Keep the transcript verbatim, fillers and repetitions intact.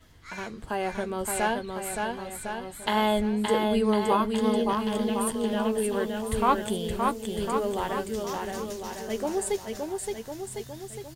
Um, Playa Hermosa, Playa Hermosa, Hermosa. And, and we were walking, we were walking, and next thing you know, we were talking, talking, we do a lot of, do a lot of, like almost like, like almost like, almost like, almost like.